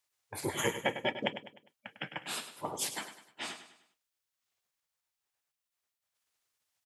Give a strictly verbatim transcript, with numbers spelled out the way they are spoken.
マジか。